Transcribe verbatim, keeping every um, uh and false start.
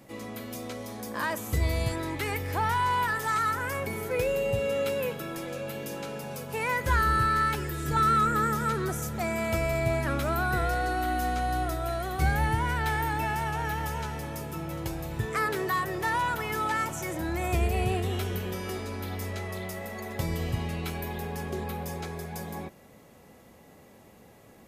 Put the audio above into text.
I sing because I'm free. His eyes on the sparrow, and I know he watches me.